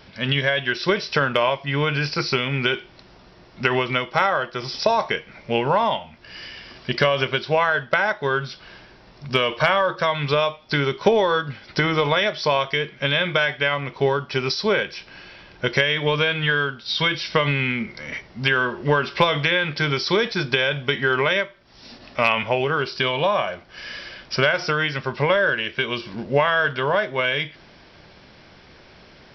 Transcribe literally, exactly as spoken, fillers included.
and you had your switch turned off, you would just assume that there was no power at the socket. Well, wrong. Because if it's wired backwards, the power comes up through the cord, through the lamp socket, and then back down the cord to the switch. Okay, well then your switch from your where it's plugged in to the switch is dead, but your lamp um, holder is still alive. So that's the reason for polarity. If it was wired the right way,